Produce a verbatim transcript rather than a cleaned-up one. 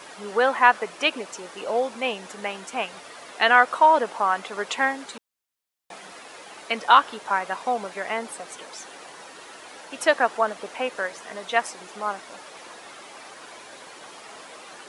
you will have the dignity of the old name to maintain, and are called upon to return to your home and occupy the home of your ancestors. He took up one of the papers and adjusted his monocle.